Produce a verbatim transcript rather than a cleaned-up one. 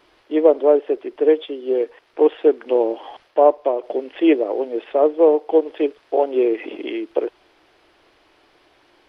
Ivan dvadeset treći je posebno papa koncila, on je sazvao koncil, on je i